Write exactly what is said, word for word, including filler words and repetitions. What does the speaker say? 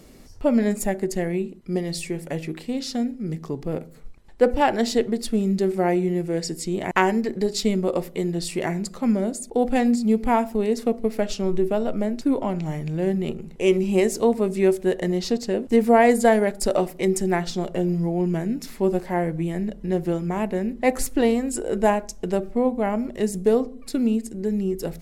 Permanent Secretary, Ministry of Education, Mickelburg. The partnership between DeVry University and the Chamber of Industry and Commerce opens new pathways for professional development through online learning. In his overview of the initiative, DeVry's Director of International Enrollment for the Caribbean, Neville Madden, explains that the program is built to meet the needs of